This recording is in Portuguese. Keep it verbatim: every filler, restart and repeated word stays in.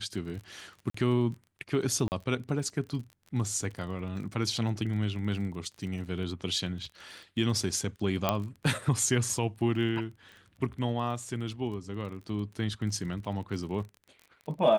T V. Porque eu, porque eu sei lá, parece que é tudo uma seca agora. Parece que já não tenho o mesmo, o mesmo gosto que tinha em ver as outras cenas. E eu não sei se é pela idade ou se é só por, porque não há cenas boas agora. Tu tens conhecimento? Há uma coisa boa? Opa,